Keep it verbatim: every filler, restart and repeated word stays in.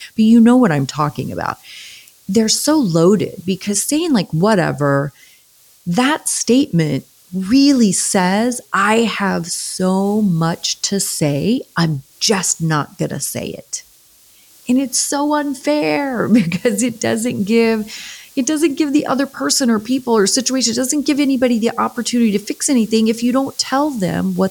but you know what I'm talking about. They're so loaded because saying like, whatever, that statement really says, I have so much to say, I'm just not going to say it. And it's so unfair because it doesn't give, it doesn't give the other person or people or situation, it doesn't give anybody the opportunity to fix anything if you don't tell them what